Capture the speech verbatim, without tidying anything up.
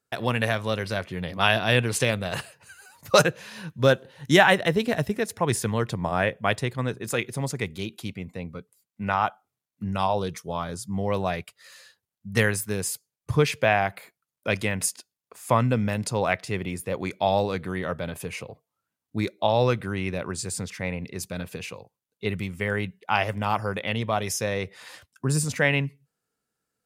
wanting to have letters after your name. I, I understand that. but but yeah, I, I think I think that's probably similar to my my take on it. It's like it's almost like a gatekeeping thing, but not knowledge wise, more like there's this pushback against fundamental activities that we all agree are beneficial. We all agree that resistance training is beneficial. It'd be very, I have not heard anybody say resistance training,